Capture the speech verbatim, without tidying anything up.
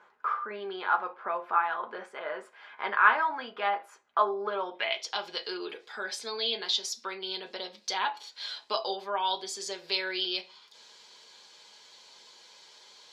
creamy of a profile this is, and I only get a little bit of the oud personally, and that's just bringing in a bit of depth, but overall this is a very